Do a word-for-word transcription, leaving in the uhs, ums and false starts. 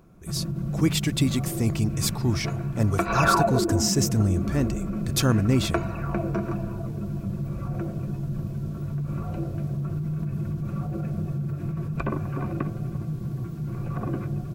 Quick strategic thinking is crucial, and with obstacles consistently impending, determination